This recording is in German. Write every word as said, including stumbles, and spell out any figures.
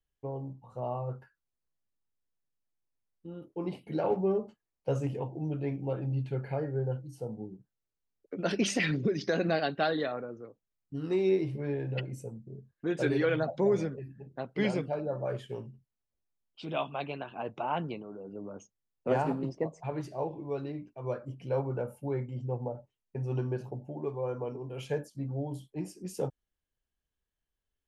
London, Prag. Hm, Und ich glaube, dass ich auch unbedingt mal in die Türkei will, nach Istanbul. Nach Istanbul, ich dachte nach Antalya oder so. Nee, ich will nach Istanbul. Willst du Weil nicht? in Oder nach Antalya, Busum? in, Nach in Büsum. Antalya war ich schon. Ich würde auch mal gerne nach Albanien oder sowas. Sowas Ja, gibt ich, es ganz. habe ich auch überlegt, aber ich glaube, da vorher gehe ich nochmal in so eine Metropole, weil man unterschätzt, wie groß ist Istanbul.